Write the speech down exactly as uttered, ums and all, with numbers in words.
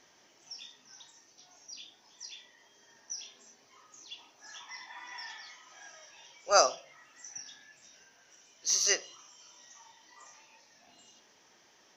Well, this is it.